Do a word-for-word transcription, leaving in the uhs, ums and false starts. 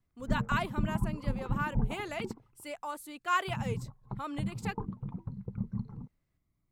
मुदा आइ हमरा संग जे व्यवहार भेल अछि से अस्वीकार्य अछि। हम निरीक्षक